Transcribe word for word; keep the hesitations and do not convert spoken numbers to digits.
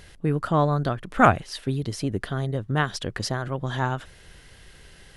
We will call on Doctor Price for you to see the kind of master Cassandra will have.